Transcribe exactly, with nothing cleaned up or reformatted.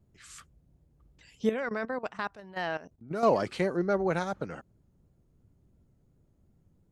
You don't remember what happened? Uh, no, I can't remember what happened to her.